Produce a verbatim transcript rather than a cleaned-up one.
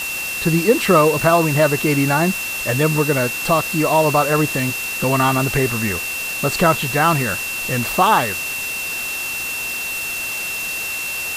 to the intro of Halloween Havoc eighty-nine, and then we're going to talk to you all about everything going on on the pay-per-view. Let's count you down here in five,